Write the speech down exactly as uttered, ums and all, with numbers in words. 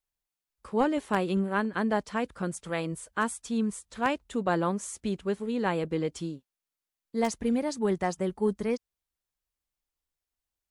Qualifying run under tight constraints as teams tried to balance speed with reliability. Las primeras vueltas del Q tres